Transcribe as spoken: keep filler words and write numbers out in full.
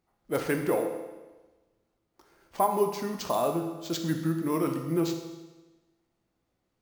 hver femte år. Frem mod tyve tredive, så skal vi bygge noget, der ligner